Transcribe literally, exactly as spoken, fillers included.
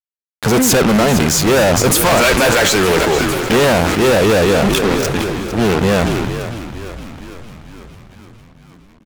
Because it's set in the nineties. Yeah, it's fun. That, that's actually really cool. Yeah, yeah, yeah, yeah. Yeah, yeah.